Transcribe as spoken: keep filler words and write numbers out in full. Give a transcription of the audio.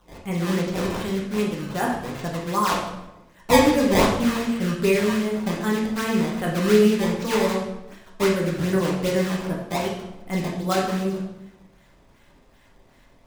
and limitations and injustice of his life, over the wretchedness and barrenness and unkindness of the New England soil, over the general bitterness of fate and the blood moon.